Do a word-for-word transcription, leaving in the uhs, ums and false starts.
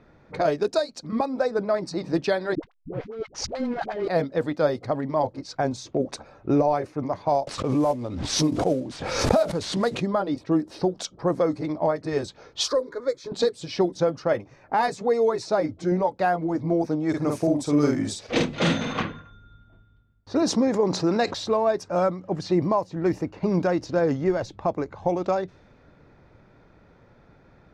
Okay, the date, Monday the nineteenth of January, ten a m every day, covering markets and sport, live from the heart of London, St Paul's. Purpose, make you money through thought-provoking ideas. Strong conviction tips for short-term trading. As we always say, do not gamble with more than you can afford to lose. So let's move on to the next slide. Um, obviously, Martin Luther King Day today, a U S public holiday.